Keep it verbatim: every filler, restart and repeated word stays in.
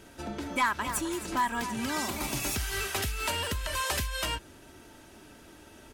دعوتی بر رادیو.